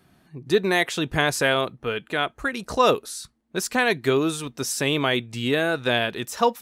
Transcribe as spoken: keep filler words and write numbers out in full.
Didn't actually pass out, but got pretty close. This kind of goes with the same idea that it's helpful